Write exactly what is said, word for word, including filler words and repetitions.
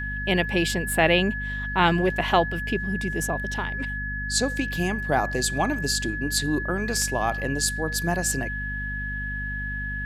in a patient setting um, with the help of people who do this all the time. Sophie Kamprout is one of the students who earned a slot in the sports medicine